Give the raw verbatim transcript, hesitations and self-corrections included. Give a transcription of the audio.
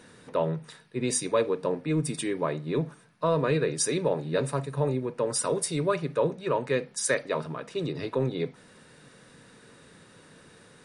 動。呢啲示威活動標誌住圍繞阿米尼死亡而引發嘅抗議活動首次威脅到伊朗嘅石油同埋天然氣工業。